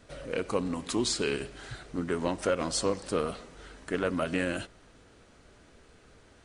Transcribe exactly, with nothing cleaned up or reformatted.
Et comme nous tous, nous devons faire en sorte que les Maliens